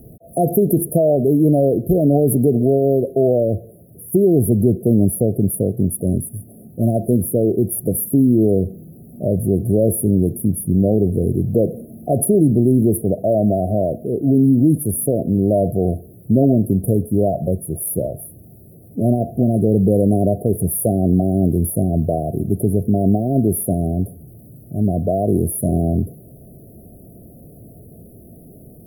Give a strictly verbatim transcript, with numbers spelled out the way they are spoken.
I think it's called, you know, paranoia is a good word, or fear is a good thing in certain circumstances. And I think so. It's the fear of regressing that keeps you motivated. But I truly believe this with all my heart. When you reach a certain level, no one can take you out but yourself. When I, when I go to bed at night, I take a sound mind and sound body. Because if my mind is sound and my body is sound,